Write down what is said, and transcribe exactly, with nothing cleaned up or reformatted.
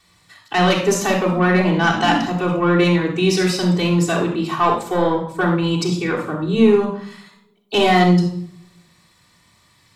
I like this type of wording and not that type of wording, or these are some things that would be helpful for me to hear from you. And